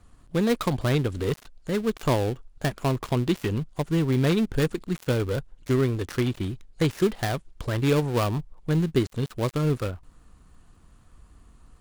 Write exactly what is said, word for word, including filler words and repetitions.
When they complained of this, they were told that on condition of their remaining perfectly sober during the treaty, they should have plenty of rum when the business was over.